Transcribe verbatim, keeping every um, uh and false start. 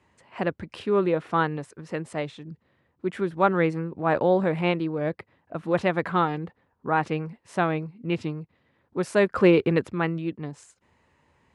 had a peculiar fineness of sensation, which was one reason why all her handiwork, of whatever kind, writing, sewing, knitting, was so clear in its minuteness.